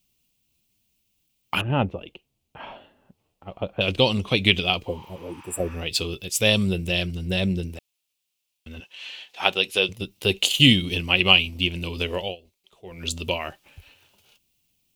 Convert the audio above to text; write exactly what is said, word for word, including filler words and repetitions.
I had like I, I, I'd gotten quite good at that point. Like deciding, right, so it's them, then them, then them, then them, and then I had like the, the the queue in my mind, even though they were all corners of the bar.